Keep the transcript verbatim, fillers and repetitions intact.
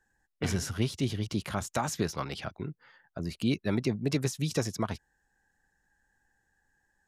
Es ist richtig, richtig krass, dass wir es noch nicht hatten. Also ich gehe, damit ihr, damit ihr wisst, wie ich das jetzt mache. Ich